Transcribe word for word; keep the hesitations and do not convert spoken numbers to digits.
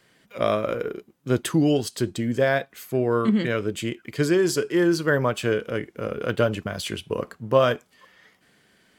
uh, the tools to do that for, mm-hmm. you know, the G, because it is, it is very much a, a, a Dungeon Master's book, but